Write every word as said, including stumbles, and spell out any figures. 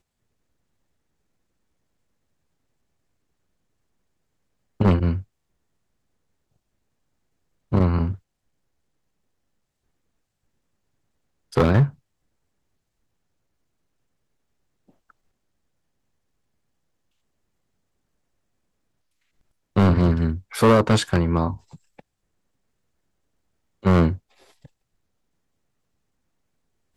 うんうん。うんうん。そうだね。うんうんうん。それは確かにまあ、うん。